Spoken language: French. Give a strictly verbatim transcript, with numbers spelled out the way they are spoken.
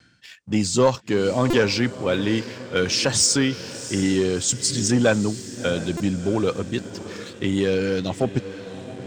des orques euh, engagés pour aller euh, chasser et euh, subtiliser l'anneau euh, de Bilbo, le Hobbit. Et euh, dans le fond,